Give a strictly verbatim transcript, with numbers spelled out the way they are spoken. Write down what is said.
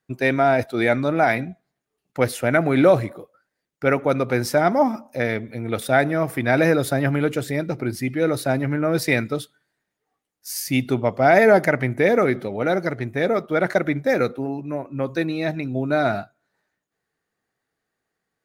un tema estudiando online, pues suena muy lógico. Pero cuando pensamos eh, en los años, finales de los años mil ochocientos, principios de los años mil novecientos, si tu papá era carpintero y tu abuelo era carpintero, tú eras carpintero, tú no, no tenías ninguna